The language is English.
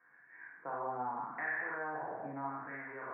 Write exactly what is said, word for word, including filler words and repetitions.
So instead of, you know what I'm saying, we have